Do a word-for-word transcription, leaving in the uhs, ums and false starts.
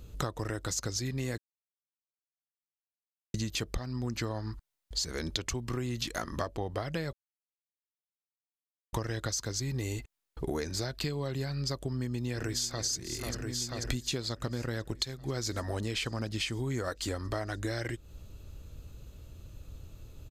ka Korea Kaskazini kijiji cha Panmunjom seven two Bridge, ambapo baada ya Korea Kaskazini wenzake walianza kummiminia risasi. Picha za kamera ya kutegwa zinamuonyesha mwanajeshi huyo akiambana gari